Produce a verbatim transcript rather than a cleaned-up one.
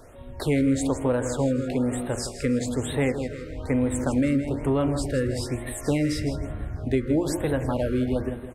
que nuestro corazón, que, nuestra, que nuestro ser, que nuestra mente, toda nuestra existencia deguste las maravillas de Dios.